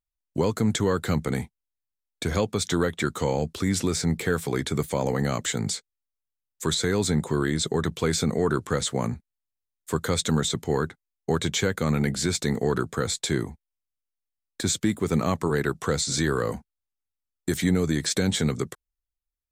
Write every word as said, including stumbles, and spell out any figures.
Welcome to our company. To help us direct your call, please listen carefully to the following options. For sales inquiries or to place an order, press one. For customer support or to check on an existing order, press two. To speak with an operator, press zero. If you know the extension of the